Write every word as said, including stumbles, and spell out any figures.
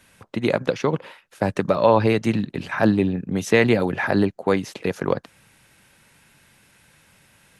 ابتدي ابدا شغل، فهتبقى اه هي دي الحل المثالي او الحل الكويس ليا في الوقت.